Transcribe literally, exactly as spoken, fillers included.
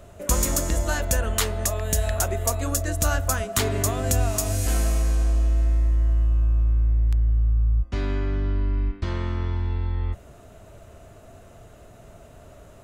Fucking with this life that I'm living. Oh, yeah. I be fucking with this life, I ain't kidding. Oh, yeah.